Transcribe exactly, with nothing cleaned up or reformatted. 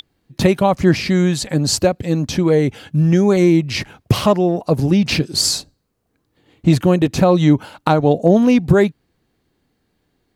take off your shoes and step into a new age puddle of leeches. He's going to tell you, I will only break